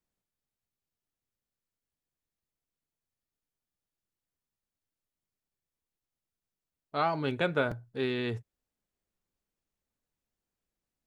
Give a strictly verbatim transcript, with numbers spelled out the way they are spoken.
Ah, me encanta. Eh,